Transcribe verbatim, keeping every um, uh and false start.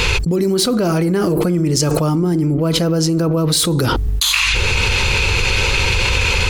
Buli musoga alina okwenyumiriza kw'amaanyi mu bwakyabazinga bwa Busoga.